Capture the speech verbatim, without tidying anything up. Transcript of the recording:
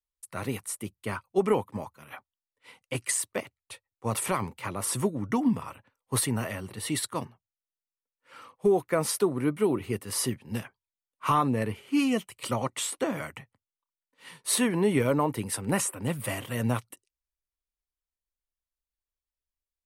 retsticka och bråkmakare. Expert på att framkalla svordomar hos sina äldre syskon. Håkans storebror heter Sune. Han är helt klart störd. Sune gör någonting som nästan är värre än att...